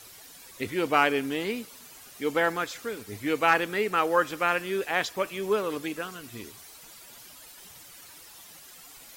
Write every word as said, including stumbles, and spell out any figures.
If you abide in me, you'll bear much fruit. If you abide in me, my words abide in you, ask what you will, it'll be done unto you.